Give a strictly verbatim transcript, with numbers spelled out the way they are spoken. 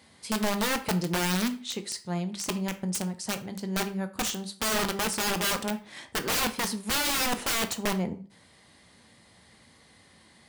Tina Larkin deny, she exclaimed, sitting up in some excitement and letting her cushions fall in a muscle about her, that life is very hard to win in.